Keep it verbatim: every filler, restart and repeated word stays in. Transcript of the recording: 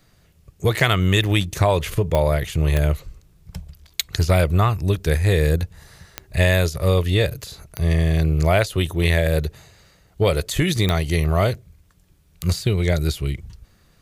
what kind of midweek college football action we have, because I have not looked ahead as of yet. And last week we had, what, a Tuesday night game, right? Let's see what we got this week.